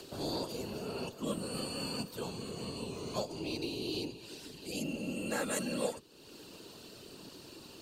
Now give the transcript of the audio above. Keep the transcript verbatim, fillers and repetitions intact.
إن كنتم مؤمنين إنما المؤمنين